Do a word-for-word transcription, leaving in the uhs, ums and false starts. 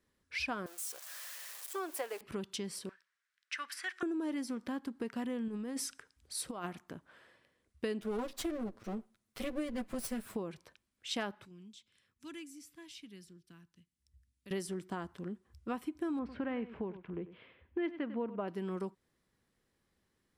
șansă. Nu înțeleg procesul, ci observă numai rezultatul pe care îl numesc soartă. Pentru orice lucru trebuie depus efort și atunci vor exista și rezultate. Rezultatul va fi pe măsura efortului. Nu este vorba de noroc